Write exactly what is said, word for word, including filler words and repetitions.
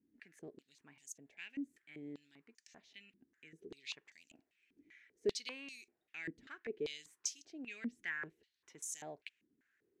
consultant with my husband Travis, and my big passion is leadership training. So today our topic is teaching your staff to sell